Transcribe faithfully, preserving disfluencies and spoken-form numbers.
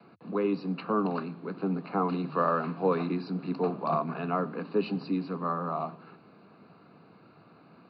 ways internally within the county for our employees and people um, and our efficiencies of our uh,